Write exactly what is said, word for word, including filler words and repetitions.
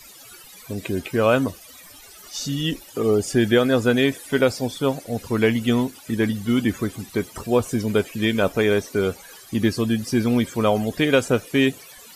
donc euh, Q R M, qui euh, ces dernières années fait l'ascenseur entre la Ligue un et la Ligue deux. Des fois ils font peut-être trois saisons d'affilée, mais après ils restent, euh, ils descendent une saison, ils font la remontée. Et là ça fait